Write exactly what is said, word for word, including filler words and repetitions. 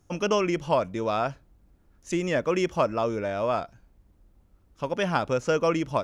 ผมก็โดนรีพอร์ตดิวะซีเนียร์ก็รีพอร์ตเราอยู่แล้วอ่ะเขาก็ไปหาเพอร์เซอร์ก็รีพอร์ต